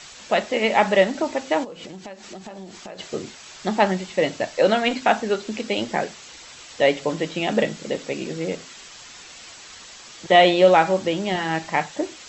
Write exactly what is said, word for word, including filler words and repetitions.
Pode ser a branca ou pode ser a roxa. Não faz, não faz, não faz, tipo, não faz muita diferença. Eu normalmente faço risoto com o que tem em casa. Daí, tipo, ontem eu tinha a branca. Daí eu peguei e usei. Daí eu lavo bem a casca.